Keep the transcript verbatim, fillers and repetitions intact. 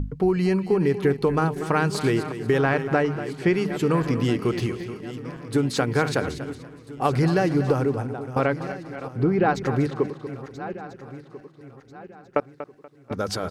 नेपोलियनको नेतृत्वमा फ्रान्सले बेलायतलाई फेरि चुनौती दिएको थियो, जुन सङ्घर्षले अघिल्ला युद्धहरूभन्दा फरक दुई राष्ट्रबीचको